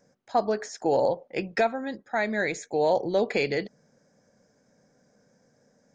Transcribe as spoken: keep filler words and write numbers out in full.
Public School, a government primary school located